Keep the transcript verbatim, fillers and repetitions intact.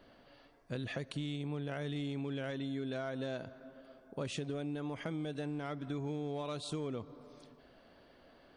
الحكيم العليم العلي الأعلى، وأشهد أن محمدًا عبده ورسوله